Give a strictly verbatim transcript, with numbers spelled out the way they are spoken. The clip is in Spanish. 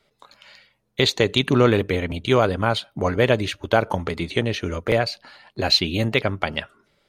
Este título le permitió además volver a disputar competiciones europeas la siguiente campaña.